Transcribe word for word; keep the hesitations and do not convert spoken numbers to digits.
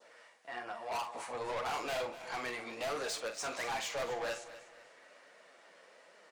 and uh, walk before the Lord. I don't know how many of you know this, but something I struggle with